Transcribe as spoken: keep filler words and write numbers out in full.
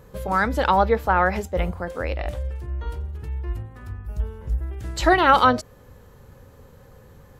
forms and all of your flour has been incorporated. Turn out on